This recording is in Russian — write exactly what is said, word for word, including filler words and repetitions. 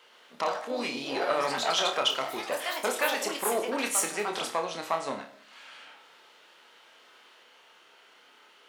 толпу и э, ажиотаж какой-то. Расскажите про улицы, где будут расположены фан-зоны.